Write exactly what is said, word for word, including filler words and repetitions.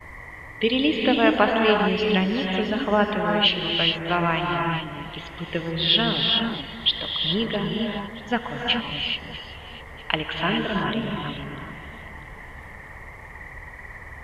Перелистывая последнюю страницу захватывающего повествования, испытываешь жалость, что книга закончилась. Александра Маринина.